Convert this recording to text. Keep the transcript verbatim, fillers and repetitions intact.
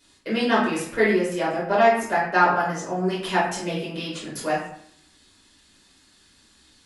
It may not be as pretty as the other, but I expect that one is only kept to make engagements with.